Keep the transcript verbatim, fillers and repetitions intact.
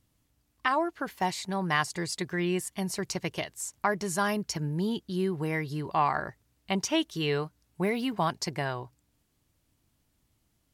Our professional master's degrees and certificates are designed to meet you where you are and take you where you want to go.